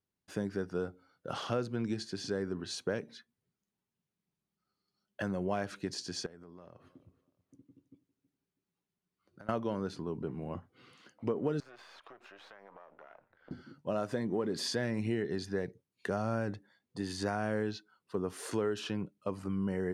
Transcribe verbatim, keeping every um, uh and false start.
I think that the, the husband gets to say the respect and the wife gets to say the love. And I'll go on this a little bit more. But what is this scripture saying about God? Well, I think what it's saying here is that God desires for the flourishing of the marriage